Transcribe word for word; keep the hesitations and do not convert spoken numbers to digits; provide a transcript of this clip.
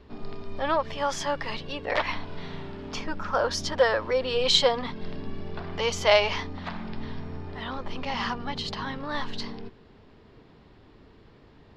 I don't feel so good either. Too close to the radiation, they say. I don't think I have much time left.